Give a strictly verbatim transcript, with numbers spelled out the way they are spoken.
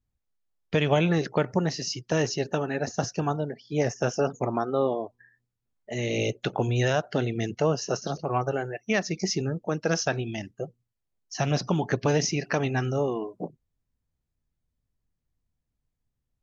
Pero igual en el cuerpo necesita, de cierta manera, estás quemando energía, estás transformando eh, tu comida, tu alimento, estás transformando la energía. Así que si no encuentras alimento, o sea, no es como que puedes ir caminando.